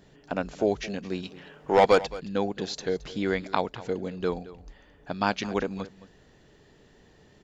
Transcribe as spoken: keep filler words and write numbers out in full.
and unfortunately, Robert noticed her peering out of her window. Imagine what it must